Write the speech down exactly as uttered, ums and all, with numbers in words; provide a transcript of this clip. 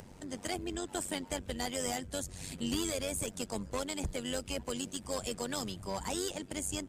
De tres minutos frente al plenario de altos líderes que componen este bloque político económico. Ahí el presidente